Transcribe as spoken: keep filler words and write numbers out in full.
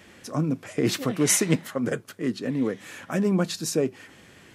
It's on the page, but we're singing from that page anyway. I think much to say,